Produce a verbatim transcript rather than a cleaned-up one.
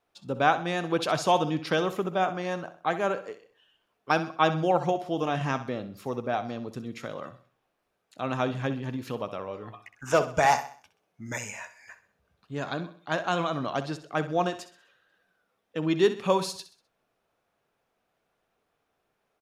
the Batman, which I saw the new trailer for the Batman. I gotta, I'm I'm more hopeful than I have been for the Batman with the new trailer. I don't know how you, how you, how do you feel about that, Roger? The Batman. Yeah, I'm. I, I don't. I don't know. I just. I want it. And we did post